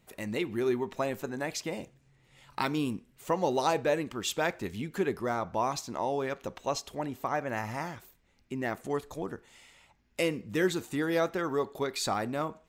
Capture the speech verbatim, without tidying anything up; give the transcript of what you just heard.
and they really were playing for the next game. I mean, from a live betting perspective, you could have grabbed Boston all the way up to plus twenty-five and a half in that fourth quarter. And there's a theory out there, real quick side note.